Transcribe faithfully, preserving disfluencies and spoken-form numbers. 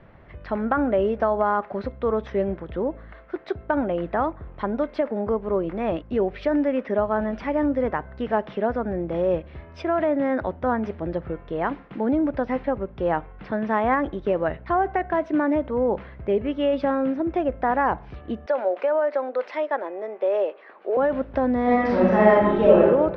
전방 레이더와 고속도로 주행 보조, 후측방 레이더, 반도체 공급으로 인해 이 옵션들이 들어가는 차량들의 납기가 길어졌는데 칠월에는 어떠한지 먼저 볼게요. 모닝부터 살펴볼게요. 전사양 이 개월, 사월달까지만 해도 내비게이션 선택에 따라 이 점 오 개월 정도 차이가 났는데 오월부터는 전사양 이 개월로